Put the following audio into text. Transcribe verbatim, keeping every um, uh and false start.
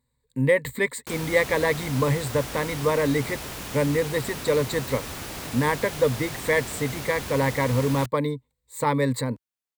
Netflix इन्डियाका लागि महेश दत्तानीद्वारा लिखित र निर्देशित चलचित्र नाटक द बिग फ्याट सिटीका कलाकारहरूमा पनि सामेल छन्।